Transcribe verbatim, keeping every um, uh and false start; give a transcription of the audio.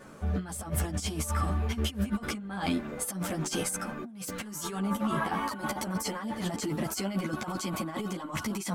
Ma San Francesco è più vivo che mai. San Francesco, un'esplosione di vita. Comitato nazionale per la celebrazione dell'ottavo centenario della morte di San